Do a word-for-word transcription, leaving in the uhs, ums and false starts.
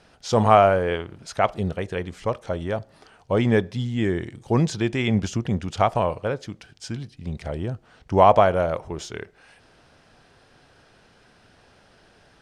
som har øh, skabt en rigtig, rigtig flot karriere. Og en af de øh, grunde til det, det er en beslutning, du træffer relativt tidligt i din karriere. Du arbejder hos... Øh,